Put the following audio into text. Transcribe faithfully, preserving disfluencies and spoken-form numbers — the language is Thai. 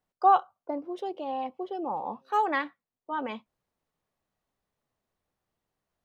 ก็เป็นผู้ช่วยแก ผู้ช่วยหมอ เข้านะ ว่าไหม?